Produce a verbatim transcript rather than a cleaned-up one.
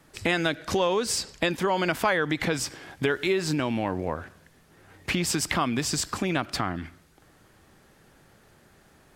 and the clothes and throw them in a fire because there is no more war. Peace has come. This is cleanup time.